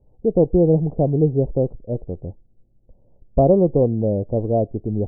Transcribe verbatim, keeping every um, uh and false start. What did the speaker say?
για το οποίο δεν έχουμε ξαμιλήσει γι' αυτό έκτοτε. Παρόλο τον ε, καυγά και την